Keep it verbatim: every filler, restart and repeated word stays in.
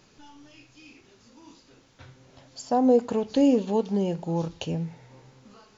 самые крутые водные горки